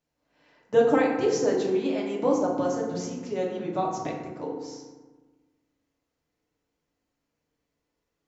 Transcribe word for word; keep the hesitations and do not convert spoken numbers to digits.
The corrective surgery enables the person to see clearly without spectacles.